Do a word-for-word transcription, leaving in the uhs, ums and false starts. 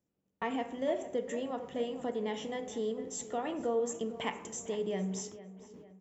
I have lived the dream of playing for the national team, scoring goals in packed stadiums.